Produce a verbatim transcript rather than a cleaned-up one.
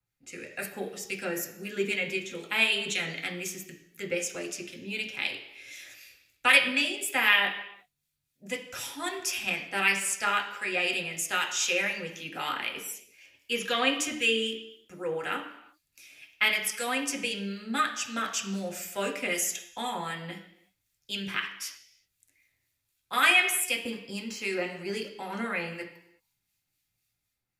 to it, of course, because we live in a digital age and, and this is the, the best way to communicate. But it means that the content that I start creating and start sharing with you guys is going to be broader, and it's going to be much, much more focused on impact. I am stepping into and really honoring the